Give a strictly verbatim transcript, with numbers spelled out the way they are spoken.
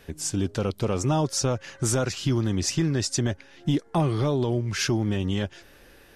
Літаратуразнаўца з архіўнымі схільнасцямі і агаломшыў мяне